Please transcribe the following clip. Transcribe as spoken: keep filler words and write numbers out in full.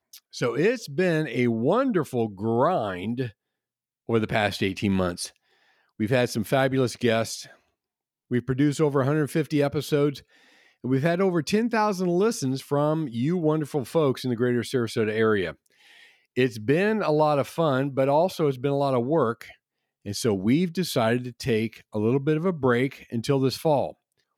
So it's been a wonderful grind over the past eighteen months. We've had some fabulous guests. We've produced over one hundred fifty episodes. And we've had over ten thousand listens from you wonderful folks in the greater Sarasota area. It's been a lot of fun, but also it's been a lot of work. And so we've decided to take a little bit of a break until this fall.